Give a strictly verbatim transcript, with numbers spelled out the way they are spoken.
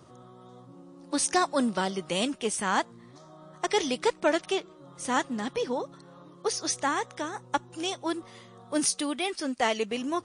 उसका उन वालिदैन के साथ, अगर लिखत पढ़त के साथ ना भी हो, उस उस्ताद का अपने उन उन स्टूडेंट्स, उन तालिब इल्मों